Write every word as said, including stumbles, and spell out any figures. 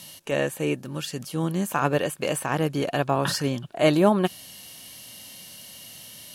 سيد مرشد يونس عبر اس بي اس عربي أربعة وعشرين. اليوم